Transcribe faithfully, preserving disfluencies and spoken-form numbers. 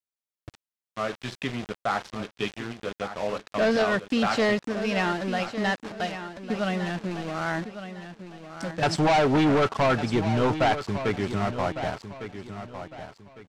Right, just giving you the facts and the figures. That, that's all it comes Those out. Those are features, you know, and like not like people don't even know who you are. People don't even know who you are. That's why we work hard to give no facts and figures in our podcast.